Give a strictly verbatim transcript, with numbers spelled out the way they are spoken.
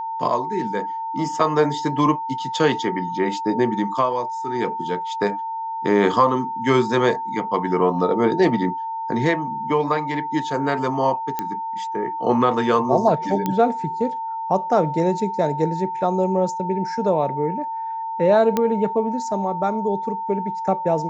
pahalı değil de insanların işte durup iki çay içebileceği, işte ne bileyim kahvaltısını yapacak, işte e, hanım gözleme yapabilir onlara, böyle ne bileyim. Hani hem yoldan gelip geçenlerle muhabbet edip işte onlarla Valla yalnızlık çok giderip. güzel fikir. Hatta gelecek yani gelecek planlarım arasında benim şu da var böyle. Eğer böyle yapabilirsem ama ben bir oturup böyle bir kitap yazmayı